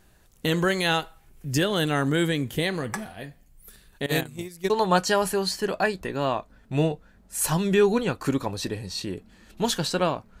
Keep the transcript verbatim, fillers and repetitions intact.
and bring out Dylan, our moving camera guy. And he's getting... その待ち合わせをしてる相手がもうさんびょうごには来るかもしれへんし、もしかしたら